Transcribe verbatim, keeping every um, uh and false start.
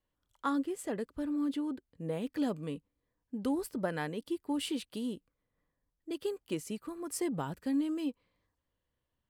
آگے سڑک پر موجود نئے کلب میں دوست بنانے کی کوشش کی لیکن کسی کو مجھ سے بات کرنے میں